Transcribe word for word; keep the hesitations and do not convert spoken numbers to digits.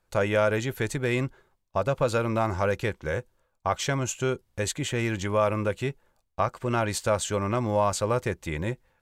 Tayyareci Fethi Bey'in Adapazarı'ndan hareketle akşamüstü Eskişehir civarındaki Akpınar istasyonuna muvasalat ettiğini